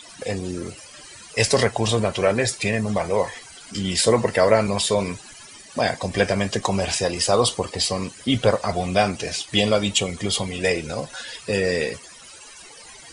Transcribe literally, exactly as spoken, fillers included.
el, estos recursos naturales tienen un valor. Y solo porque ahora no son bueno, completamente comercializados porque son hiperabundantes. Bien lo ha dicho incluso Milei, ¿no? Eh,